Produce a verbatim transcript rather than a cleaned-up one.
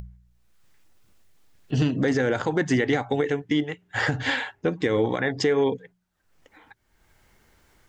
Bây giờ là không biết gì là đi học công nghệ thông tin ấy. Giống kiểu bọn em trêu